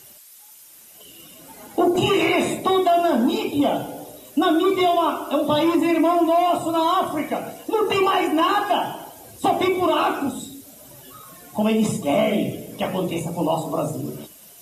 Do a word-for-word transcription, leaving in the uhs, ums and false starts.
O que restou da Namíbia? Namíbia é, uma, é um país irmão nosso na África. Não tem mais nada. Só tem buracos. Como eles querem que aconteça com o nosso Brasil.